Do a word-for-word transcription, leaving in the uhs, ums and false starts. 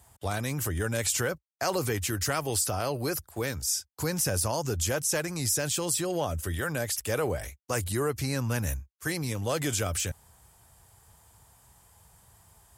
Planning for your next trip? Elevate your travel style with Quince. Quince has all the jet-setting essentials you'll want for your next getaway, like European linen, premium luggage option.